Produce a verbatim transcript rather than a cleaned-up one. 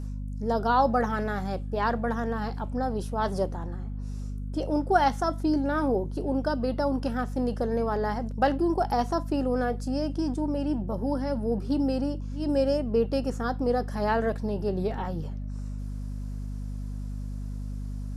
लगाव बढ़ाना है, प्यार बढ़ाना है, अपना विश्वास जताना है कि उनको ऐसा फील ना हो कि उनका बेटा उनके हाथ से निकलने वाला है, बल्कि उनको ऐसा फील होना चाहिए कि जो मेरी बहू है वो भी मेरी ही मेरे बेटे के साथ मेरा ख्याल रखने के लिए आई है।